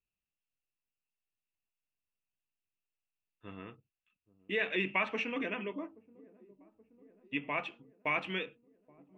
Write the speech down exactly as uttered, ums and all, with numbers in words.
हाँ हाँ। ये ये पांच क्वेश्चन हो गया ना हम लोग का? ये पांच पांच में